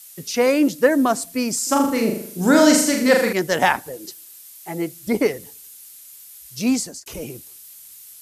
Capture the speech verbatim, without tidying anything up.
to change, there must be something really significant that happened. And it did. Jesus came.